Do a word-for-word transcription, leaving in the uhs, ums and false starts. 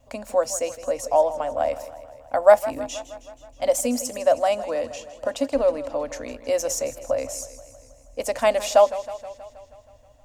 looking for a safe place all of my life, a refuge, and it seems to me that language, particularly poetry, is a safe place. It's a kind of shelter